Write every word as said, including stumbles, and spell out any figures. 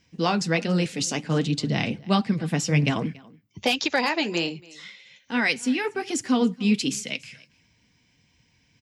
blogs regularly for Psychology Today. Welcome, Professor Engelen. Thank you for having me. All right, so your book is called Beauty Sick.